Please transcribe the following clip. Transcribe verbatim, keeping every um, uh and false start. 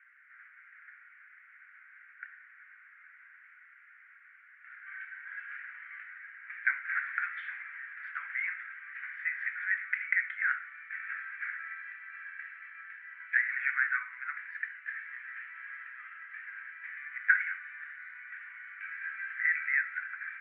Então, tá tocando som. Você tá ouvindo? Você simplesmente clica aqui, ó. Aí ele já vai dar o nome da música. E tá aí, ó. Beleza.